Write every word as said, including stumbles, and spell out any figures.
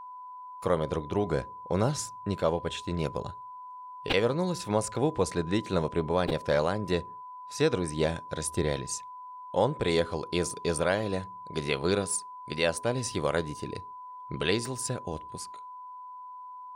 Кроме друг друга, у нас никого почти не было. Я вернулась в Москву после длительного пребывания в Таиланде, все друзья растерялись. Он приехал из Израиля, где вырос, где остались его родители. Близился отпуск.